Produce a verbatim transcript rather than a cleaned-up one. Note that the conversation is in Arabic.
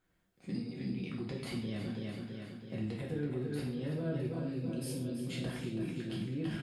في في الجداد في النيابة. الدكاترة الجداد في النيابة بيكون لسه ملهمش دخل كبير